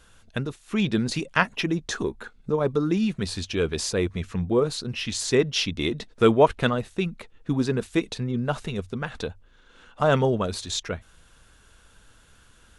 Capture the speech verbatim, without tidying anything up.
and the freedoms he actually took, though I believe Missus Jervis saved me from worse, and she said she did, though what can I think, who was in a fit and knew nothing of the matter? I am almost distracted.